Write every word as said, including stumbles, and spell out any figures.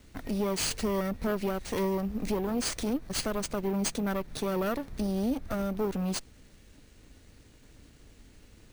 jest powiat wieluński, starosta wieluński Marek Kieler i burmistrz